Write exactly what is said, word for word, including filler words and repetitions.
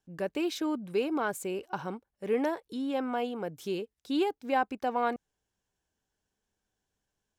गतेषु द्वे मासे अहं ऋण ई.एम्.ऐ. मध्ये कियत् व्यापितवान्?